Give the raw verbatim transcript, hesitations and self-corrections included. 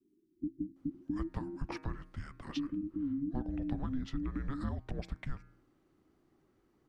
että yksi perhe tietää sen. Vaan kun tuota menin sinne, niin ne ehdottomasti kieltä.